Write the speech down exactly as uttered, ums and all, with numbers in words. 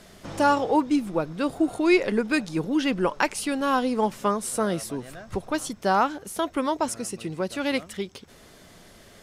Tard au bivouac de Jujuy, le buggy rouge et blanc Acciona arrive enfin sain et sauf. Pourquoi si tard? Simplement parce que c'est une voiture électrique.